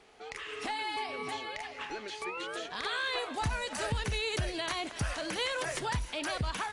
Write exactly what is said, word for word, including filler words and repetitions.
Hey, let me see you. I ain't worried doing me tonight. A little sweat ain't never hurt.